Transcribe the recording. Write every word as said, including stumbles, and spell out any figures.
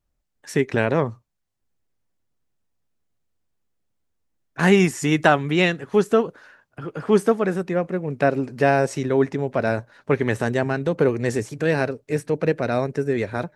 Sí, claro. Ay, sí, también. Justo, ju- justo por eso te iba a preguntar ya sí lo último para, porque me están llamando, pero necesito dejar esto preparado antes de viajar.